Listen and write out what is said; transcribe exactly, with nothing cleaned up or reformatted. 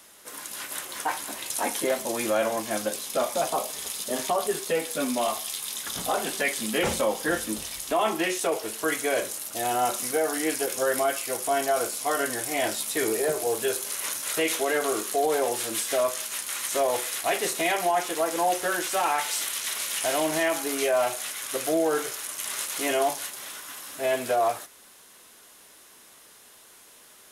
I, I can't believe I don't have that stuff out. And I'll just take some, uh, I'll just take some dish soap. Here's some, Dawn dish soap is pretty good. And uh, if you've ever used it very much, you'll find out it's hard on your hands too. It will just take whatever oils and stuff. So I just hand wash it like an old pair of socks. I don't have the, uh, the board, you know, and uh,